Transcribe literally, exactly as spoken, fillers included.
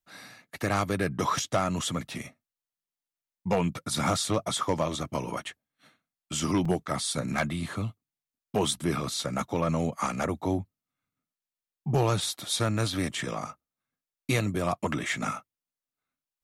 která vede do chřtánu smrti. Bond zhasl a schoval zapalovač. Zhluboka se nadýchl, pozdvihl se na kolenou a na rukou. Bolest se nezvětšila, jen byla odlišná.